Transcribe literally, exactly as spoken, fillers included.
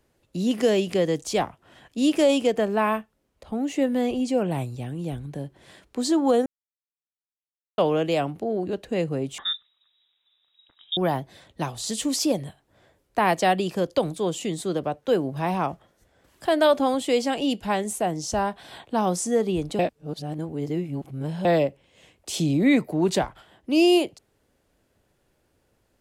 一个一个的叫，一个一个的拉，同学们依旧懒洋洋的，不是文走了两步又退回去。忽然老师出现了，大家立刻动作迅速的把队伍排好。看到同学像一盘散沙，老师的脸就哎，体育股长，你